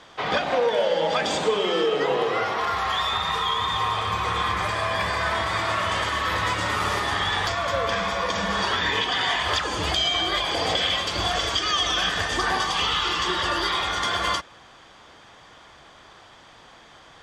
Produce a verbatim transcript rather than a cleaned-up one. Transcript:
Pepperell High School.